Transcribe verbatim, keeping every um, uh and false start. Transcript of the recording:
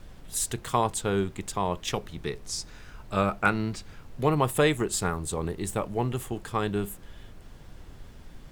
staccato guitar choppy bits, uh, and one of my favourite sounds on it is that wonderful kind of